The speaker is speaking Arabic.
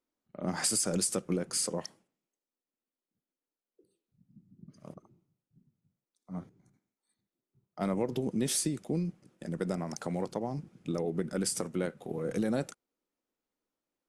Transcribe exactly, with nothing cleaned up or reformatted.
أنا حاسسها أليستر بلاك الصراحة. آه. أنا برضو نفسي يكون، يعني بعيدا عن ناكامورا طبعا، لو بين أليستر بلاك وإلي نايت.